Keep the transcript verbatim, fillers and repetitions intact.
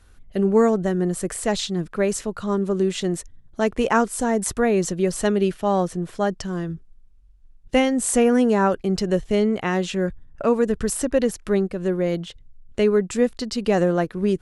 and whirled them in a succession of graceful convolutions like the outside sprays of Yosemite Falls in flood time. Then, sailing out into the thin azure over the precipitous brink of the ridge, they were drifted together like wreaths